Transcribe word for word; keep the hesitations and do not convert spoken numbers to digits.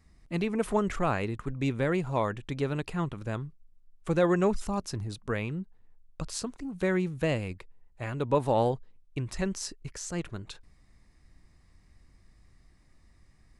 And even if one tried, it would be very hard to give an account of them, for there were no thoughts in his brain, but something very vague, and, above all, intense excitement.